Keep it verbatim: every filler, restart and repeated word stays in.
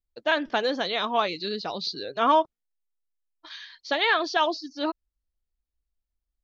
但反正闪电狼后来也就是消失了。然后闪电狼消失之后